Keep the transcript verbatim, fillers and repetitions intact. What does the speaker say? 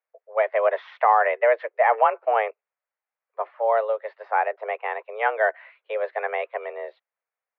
with, it would have started. There was at one point before Lucas decided to make Anakin younger, he was going to make him in his